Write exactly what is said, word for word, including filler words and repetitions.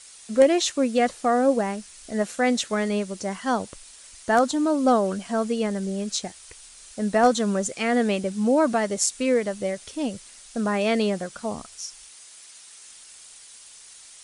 The British were yet far away, and the French were unable to help. Belgium alone held the enemy in check, and Belgium was animated more by the spirit of their king than by any other cause.